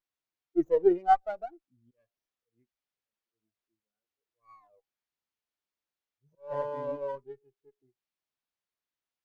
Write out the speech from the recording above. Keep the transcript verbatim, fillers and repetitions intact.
Is everything upside down? Yes. Wow. Oh, this is tricky.